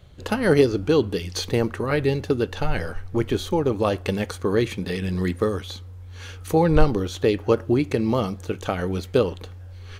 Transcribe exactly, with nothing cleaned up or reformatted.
The tire has a build date stamped right into the tire, which is sort of like an expiration date in reverse. Four numbers state what week and month the tire was built.